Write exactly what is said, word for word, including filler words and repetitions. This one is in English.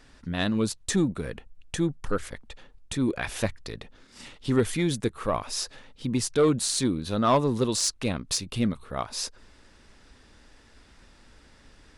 Man was too good, too perfect, too affected. He refused the cross. He bestowed sous on all the little scamps he came across.